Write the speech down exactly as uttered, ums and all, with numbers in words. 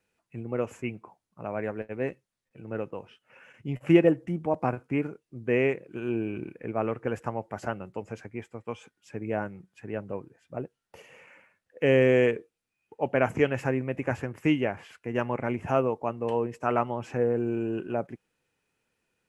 el número cinco, a la variable b, el número dos. Infiere el tipo a partir del el valor que le estamos pasando. Entonces aquí estos dos serían, serían dobles, ¿vale? Eh, operaciones aritméticas sencillas que ya hemos realizado cuando instalamos el, la aplicación